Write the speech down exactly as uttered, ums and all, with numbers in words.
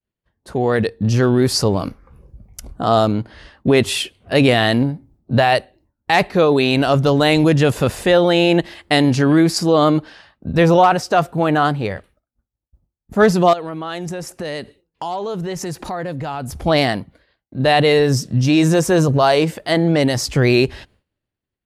toward Jerusalem, um, which, again, that echoing of the language of fulfilling and Jerusalem, there's a lot of stuff going on here. First of all, it reminds us that all of this is part of God's plan. That is Jesus' life and ministry